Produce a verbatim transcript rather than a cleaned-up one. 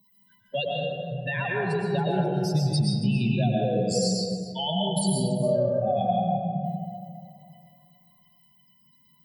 But that was that was something to me that was almost more uh,